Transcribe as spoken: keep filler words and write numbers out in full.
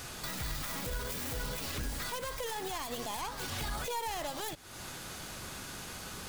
팔 박 클럽이 아닌가요? 티아라 여러분!